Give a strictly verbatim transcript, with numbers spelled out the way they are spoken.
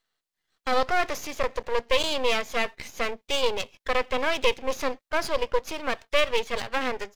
Avokaados sisaldab proteiini ja zeaksantiini, karotenoidid, mis on kasulikud silmade tervisele, vähendades